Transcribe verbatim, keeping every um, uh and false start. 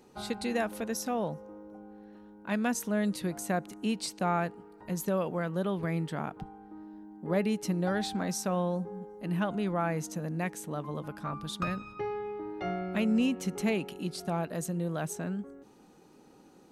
should do that for the soul. I must learn to accept each thought as though it were a little raindrop, ready to nourish my soul and help me rise to the next level of accomplishment. I need to take each thought as a new lesson.